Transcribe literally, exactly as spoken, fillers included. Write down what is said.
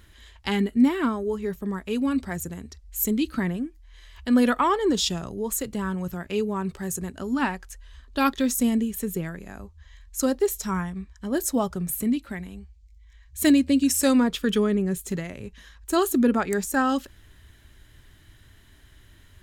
And now we'll hear from our AWHONN president, Cindy Krenning, and later on in the show, we'll sit down with our AWHONN president-elect, Doctor Sandy Cesario. So at this time, let's welcome Cindy Krenning. Cindy, thank you so much for joining us today. Tell us a bit about yourself.